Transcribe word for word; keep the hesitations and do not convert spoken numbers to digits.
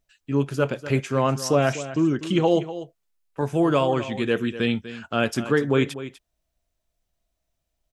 You look us up at Patreon slash Through the Keyhole. For four dollars, you get everything. Uh, it's a great way to